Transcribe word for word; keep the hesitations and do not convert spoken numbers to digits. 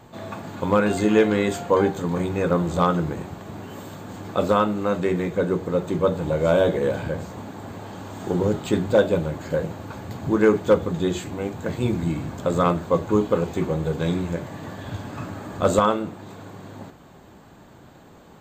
हमारे ज़िले में इस पवित्र महीने रमज़ान में अज़ान न देने का जो प्रतिबंध लगाया गया है वो बहुत चिंताजनक है। पूरे उत्तर प्रदेश में कहीं भी अज़ान पर कोई प्रतिबंध नहीं है। अज़ान